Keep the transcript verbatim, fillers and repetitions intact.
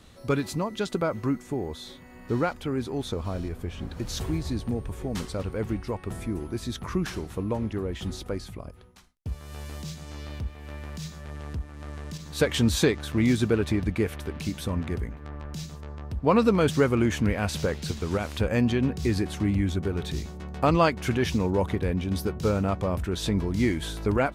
But it's not just about brute force. The Raptor is also highly efficient. It squeezes more performance out of every drop of fuel. This is crucial for long-duration spaceflight. Section six, reusability of the gift that keeps on giving. One of the most revolutionary aspects of the Raptor engine is its reusability. Unlike traditional rocket engines that burn up after a single use, the Raptor